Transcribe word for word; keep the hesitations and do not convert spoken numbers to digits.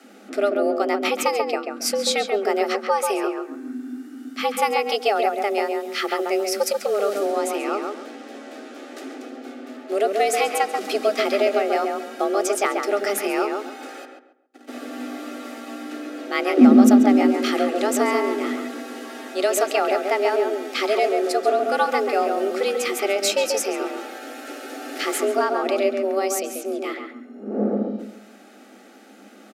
앞으로 모으거나 팔짱을 껴 숨 쉴 공간을 확보하세요. 팔짱을 끼기 어렵다면 가방 등 소지품으로 보호하세요. 무릎을 살짝 굽히고 다리를 벌려 넘어지지 않도록 하세요. 만약 넘어졌다면 바로 일어서야 합니다. 일어서기 어렵다면 다리를 몸쪽으로 끌어당겨 웅크린 자세를 취해주세요. 가슴과 머리를 보호할 수 있습니다.